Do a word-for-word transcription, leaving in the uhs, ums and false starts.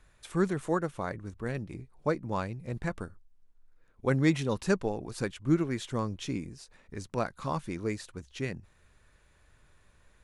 It's further fortified with brandy, white wine, and pepper. One regional tipple with such brutally strong cheese is black coffee laced with gin.